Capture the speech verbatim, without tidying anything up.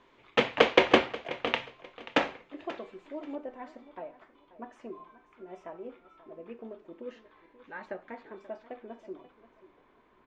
نحطه في الفور مده عشر دقائق ماكسيموم. نعس عليه، ماذا بيكم ما تفوتوش العشر دقائق خمسطاش دقيقه ماكسيموم.